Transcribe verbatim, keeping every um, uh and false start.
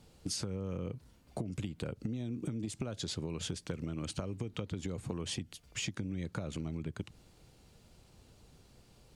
cumplită. Mie îmi displace să folosesc termenul ăsta, îl văd toată ziua folosit și când nu e cazul, mai mult decât